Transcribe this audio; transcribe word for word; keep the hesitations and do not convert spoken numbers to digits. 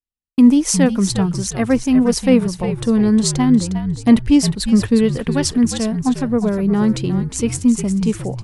In these circumstances, everything was favourable to an understanding, and peace was concluded at Westminster on February nineteenth, sixteen seventy-four.